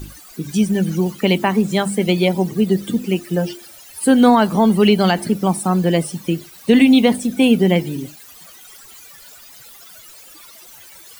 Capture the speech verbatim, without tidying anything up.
Les dix-neuf jours que les Parisiens s'éveillèrent au bruit de toutes les cloches, sonnant à grande volée dans la triple enceinte de la cité, de l'université et de la ville.